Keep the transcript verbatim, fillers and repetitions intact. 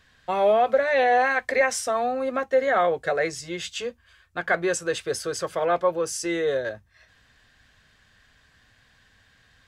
Uma obra é a criação imaterial, que ela existe na cabeça das pessoas. Se eu falar para você